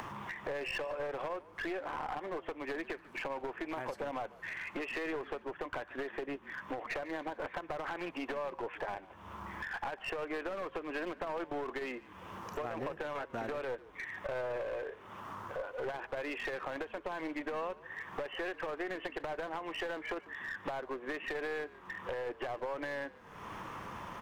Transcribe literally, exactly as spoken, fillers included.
شاعرها توی همین استاد مجاهدی که شما گفتید من خاطرم از یه شعری استاد گفتن قصیده خیلی محکمی هم هست، اصلا برای همین دیدار گفتند. از شاگردان استاد مجاهدی مثلا آقای برگه‌ای بازم خاطرم از دیدار رهبری شعرخوانی داشتن تو همین دیدار و شعر تازه‌ای نوشتن که بعدا همون شعرم شد برگزیده شعر جوان